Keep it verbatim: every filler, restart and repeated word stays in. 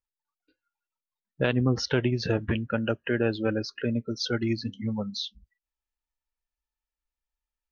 Animal studies have been conducted as well as clinical studies in humans.